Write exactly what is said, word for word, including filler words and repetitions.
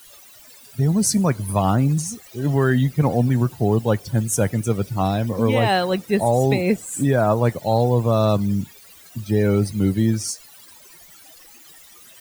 They almost seem like Vines, where you can only record like ten seconds of a time, or yeah, like, like Disc all, Space. Yeah, like all of um, J O's movies.